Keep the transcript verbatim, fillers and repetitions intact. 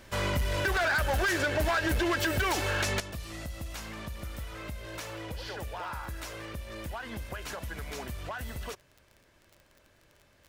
You gotta have a reason for why you do what you do. What's your why? Why do you wake up in the morning? Why do you put